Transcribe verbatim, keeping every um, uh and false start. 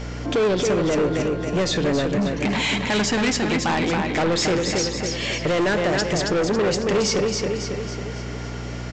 Και η Ελσαβηλαρούδη. Γεια σου, Ρενάτα. Καλώς ορίσω και πάλι. Καλώς ήρθες. Ρενάτα, στις προηγούμενες τρεις